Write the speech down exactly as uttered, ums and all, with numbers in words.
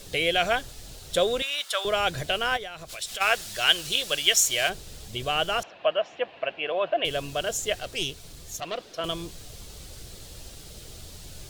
पटेलः चौरीचौराघटनायाः पश्चात् गान्धीवर्यस्य विवादास्पदस्य प्रतिरोधनिलम्बनस्य अपि समर्थनम्